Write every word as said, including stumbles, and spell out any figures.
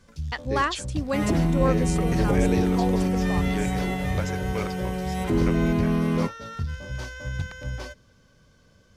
At last he went to the door of the storehouse and called to the fox.